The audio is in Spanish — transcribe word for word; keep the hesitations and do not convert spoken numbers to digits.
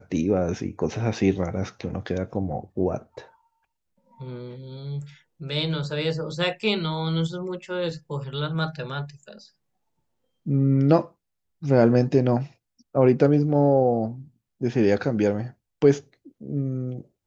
activas y cosas así raras que uno queda como, what? Mm, ve, no sabías, o sea que no, no es mucho de escoger las matemáticas. Mm, No, realmente no. Ahorita mismo decidí cambiarme. Pues mm,